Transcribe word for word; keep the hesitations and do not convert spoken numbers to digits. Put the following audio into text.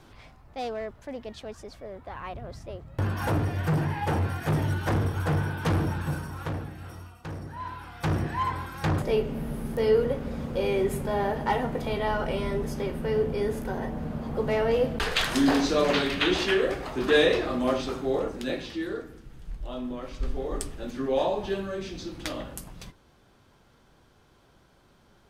They were pretty good choices for the Idaho State. State food is the Idaho potato, and the state fruit is the huckleberry. We will celebrate this year, today, on March the fourth, next year, on March the fourth, and through all generations of time.